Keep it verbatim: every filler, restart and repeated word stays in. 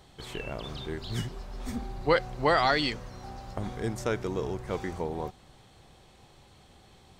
Shit out of him, dude. Where where are you? I'm inside the little cubby hole.